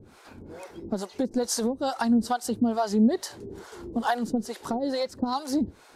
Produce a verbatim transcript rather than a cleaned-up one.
Also bis letzte Woche einundzwanzig Mal war sie mit und einundzwanzig Preise, jetzt kam sie.